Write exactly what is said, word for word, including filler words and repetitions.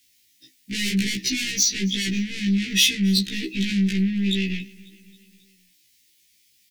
Deogratias Habyarimana ushinzwe irangamimerere